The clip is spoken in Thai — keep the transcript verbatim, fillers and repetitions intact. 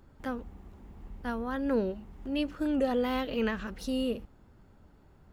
แต่แต่ว่าหนูนี่เพิ่งเดือนแรกเองนะคะพี่